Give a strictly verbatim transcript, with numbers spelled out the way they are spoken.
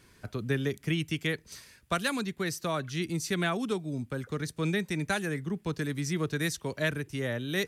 delle critiche. Parliamo di questo oggi insieme a Udo Gumpel, corrispondente in Italia del gruppo televisivo tedesco R T L